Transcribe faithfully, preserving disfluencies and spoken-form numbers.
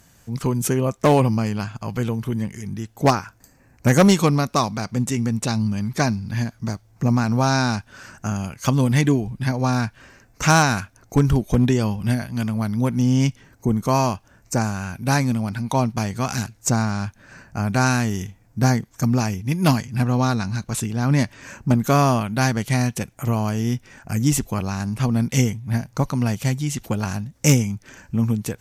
ลงทุนซื้อลอตโต้ทำไมล่ะเอาไปลงทุนอย่างอื่นดีกว่าแต่ก็มีคนมาตอบแบบเป็นจริงเป็นจังเหมือนกันนะฮะแบบประมาณว่าคำนวณให้ดูนะฮะว่าถ้าคุณถูกคนเดียวนะฮะเงินรางวัลงวดนี้คุณก็จะได้เงินรางวัลทั้งก้อนไปก็อาจจะได้ได้กำไรนิดหน่อยนะเพราะว่าหลังหักภาษีแล้วเนี่ยมันก็ได้ไปแค่เจ็ดร้อยยี่สิบกว่าล้านเท่านั้นเองนะฮะก็กำไรแค่ยี่สิบกว่าล้านเองลงทุนเจ็ด